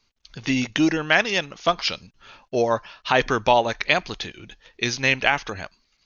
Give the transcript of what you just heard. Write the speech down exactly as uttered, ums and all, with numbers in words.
The Gudermannian function, or hyperbolic amplitude, is named after him.